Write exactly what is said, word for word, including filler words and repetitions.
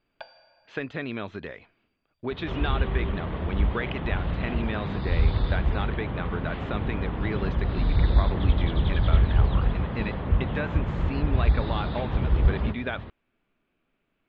send ten emails a day, which is not a big number. When you break it down, ten emails a day, that's not a big number. That's something that realistically you can probably do in about an hour. And, and it, it doesn't seem like a lot ultimately, but if you do that